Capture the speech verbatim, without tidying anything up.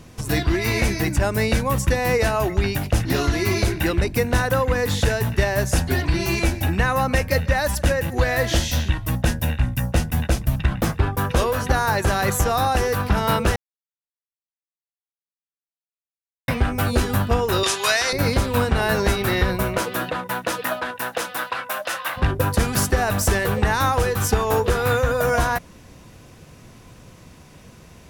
They breathe, they tell me you won't stay a week. You'll leave, you'll make a night a wish, a desperate need. Now I'll make a desperate wish. Closed eyes, I saw it coming. You pull away when I lean in. Two steps and now it's over. I